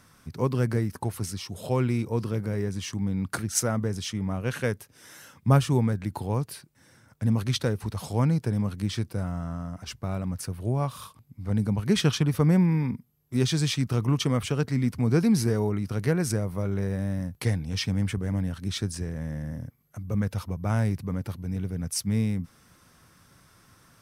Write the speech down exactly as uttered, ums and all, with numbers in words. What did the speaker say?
עוד רגע יתקוף איזשהו חולי, עוד רגע יהיה איזשהו מין קריסה באיזושהי מערכת, משהו עומד לקרות. אני מרגיש את העייפות הכרונית, אני מרגיש את ההשפעה על המצב רוח, ואני גם מרגיש איך שלפעמים יש איזושהי התרגלות שמאפשרת לי להתמודד עם זה, או להתרגל לזה, אבל כן, יש ימים שבהם אני ארגיש את זה במתח בבית, במתח ביני לבין עצמי.